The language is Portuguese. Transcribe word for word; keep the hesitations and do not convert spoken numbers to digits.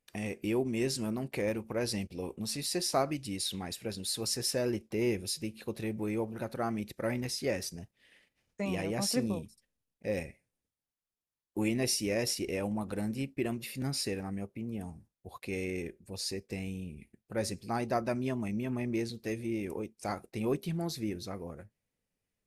É, eu mesmo, eu não quero, por exemplo, não sei se você sabe disso, mas, por exemplo, se você é C L T, você tem que contribuir obrigatoriamente para o I N S S, né? E Sim, eu aí, contribuo. assim, é, o I N S S é uma grande pirâmide financeira, na minha opinião, porque você tem, por exemplo, na idade da minha mãe, minha mãe mesmo teve, oito, tá- tem oito irmãos vivos agora.